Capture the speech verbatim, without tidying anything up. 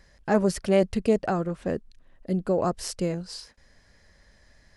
I was glad to get out of it and go upstairs.